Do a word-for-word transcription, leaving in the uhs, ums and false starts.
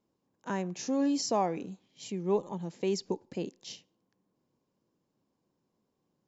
I'm truly sorry she wrote on her Facebook page